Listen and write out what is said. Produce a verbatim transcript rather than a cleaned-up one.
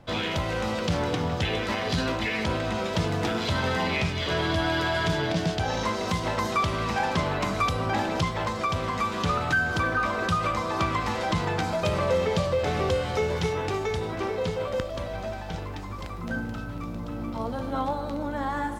All alone I